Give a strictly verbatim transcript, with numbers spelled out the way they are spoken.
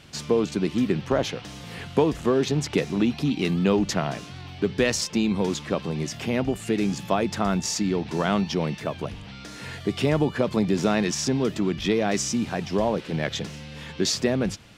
exposed to the heat and pressure. Both versions get leaky in no time. The best steam hose coupling is Campbell Fittings Viton Seal ground joint coupling. The Campbell coupling design is similar to a J I C hydraulic connection. The stem and